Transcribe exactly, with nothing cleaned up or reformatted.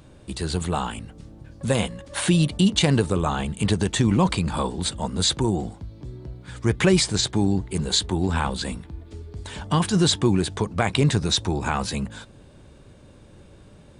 meters of line. Then, feed each end of the line into the two locking holes on the spool. Replace the spool in the spool housing. After the spool is put back into the spool housing,